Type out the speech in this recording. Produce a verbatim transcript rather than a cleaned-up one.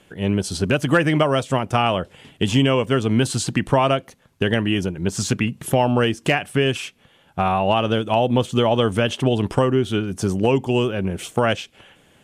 in Mississippi. That's the great thing about Restaurant Tyler is, you know, if there's a Mississippi product, they're going to be using it. Mississippi farm-raised catfish, uh, a lot of their, all most of their all their vegetables and produce. It's as local and as fresh